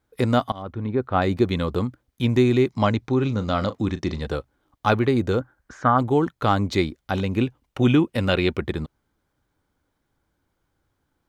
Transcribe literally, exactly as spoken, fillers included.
എന്ന ആധുനിക കായിക വിനോദം ഇന്ത്യയിലെ മണിപ്പൂരിൽ നിന്നാണ് ഉരുത്തിരിഞ്ഞത്, അവിടെ ഇത് സാഗോൾ കാങ്ജെയ് അല്ലെങ്കിൽ പുലു എന്നറിയപ്പെട്ടിരുന്നു.